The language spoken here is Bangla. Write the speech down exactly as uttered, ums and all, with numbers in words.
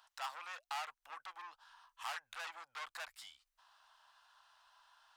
তাহলে আর পোর্টেবল হার্ড ড্রাইভের দরকার কি?